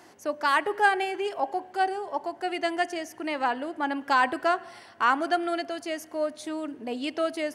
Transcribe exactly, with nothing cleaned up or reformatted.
So కాటుక అనేది ఒక్కొక్కరు ఒక్కొక్క విధంగా చేసుకునే వాళ్ళు. మనం కాటుక ఆముదం నూనెతో చేసుకోవచ్చు, నెయ్యితో చేసుకోవచ్చు.